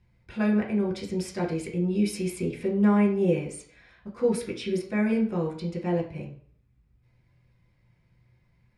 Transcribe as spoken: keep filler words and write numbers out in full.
Diploma in Autism Studies in U C C for nine years, a course which he was very involved in developing.